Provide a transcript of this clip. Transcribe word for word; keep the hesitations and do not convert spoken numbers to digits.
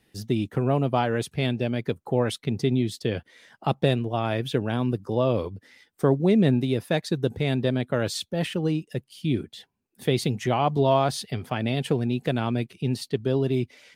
The coronavirus pandemic, of course, continues to upend lives around the globe. For women, the effects of the pandemic are especially acute, facing job loss and financial and economic instability.